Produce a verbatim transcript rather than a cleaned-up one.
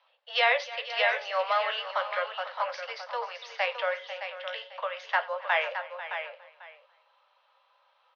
ইয়াৰ চিটিআৰ নিয়মাৱলী সন্দৰ্ভত সংশ্লিষ্ট ৱেবছাইটৰ লিংক ক্লিক কৰি চাব পাৰে।